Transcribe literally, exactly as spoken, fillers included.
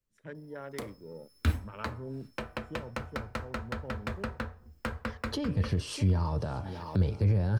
参加这个马拉松需要不需要交什么报名费？这个是需要的，每个人